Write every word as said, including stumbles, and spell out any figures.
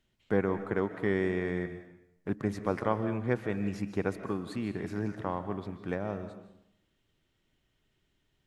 pero creo que el principal trabajo de un jefe ni siquiera es producir, ese es el trabajo de los empleados.